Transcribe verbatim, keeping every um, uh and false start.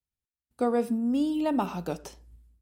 Go raibh míle maith agat.